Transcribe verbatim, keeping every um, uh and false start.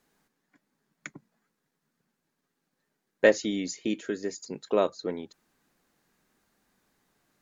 Better use heat-resistant gloves when you